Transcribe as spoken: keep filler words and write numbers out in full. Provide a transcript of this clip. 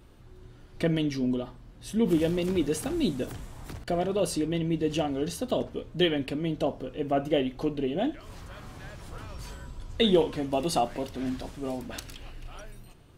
che è main giungla, Sloopy che è main mid e sta mid, Cavaradossi che è main mid e jungler e sta top, Draven che è main top e va di carry con Draven, e io che vado support main top, però vabbè.